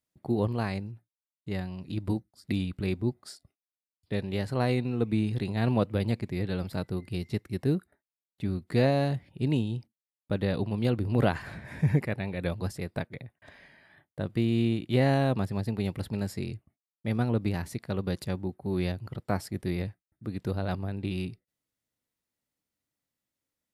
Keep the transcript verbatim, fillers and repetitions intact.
Buku online yang e-books di Playbooks dan ya selain lebih ringan, muat banyak gitu ya dalam satu gadget gitu, juga ini pada umumnya lebih murah karena nggak ada ongkos cetak ya. Tapi ya masing-masing punya plus minus sih. Memang lebih asik kalau baca buku yang kertas gitu ya. Begitu halaman di